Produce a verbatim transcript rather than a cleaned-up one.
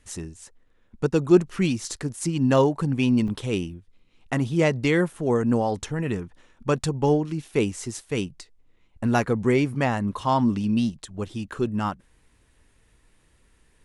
But the good priest could see no convenient cave, and he had therefore no alternative but to boldly face his fate, and like a brave man calmly meet what he could not